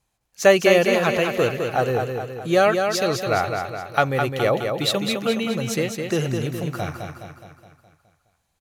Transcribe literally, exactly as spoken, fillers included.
जायगायारि हाथाइफोर आरो यार्ड सेल्सफ्रा आमेरिकायाव बिसम्बिफोरनि मोनसे दोहोननि फुंखा।